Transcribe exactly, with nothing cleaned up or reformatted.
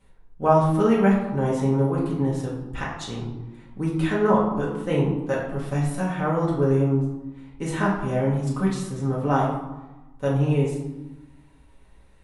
While fully recognizing the wickedness of patching, we cannot but think that Professor Harold Williams is happier in his criticism of life than he is